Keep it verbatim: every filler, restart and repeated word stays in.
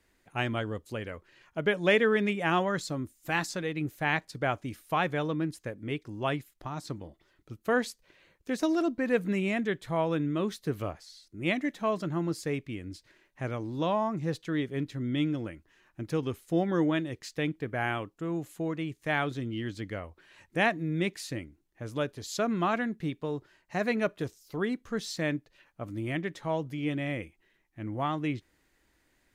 I'm Ira Flato. A bit later in the hour, some fascinating facts about the five elements that make life possible. But first, there's a little bit of Neanderthal in most of us. Neanderthals and Homo sapiens had a long history of intermingling until the former went extinct about oh, forty thousand years ago. That mixing has led to some modern people having up to three percent of Neanderthal D N A. And while these